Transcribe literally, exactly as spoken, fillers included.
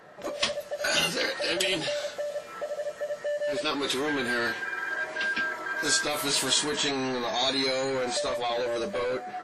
I mean, there's not much room in here. This stuff is for switching the audio and stuff all over the boat.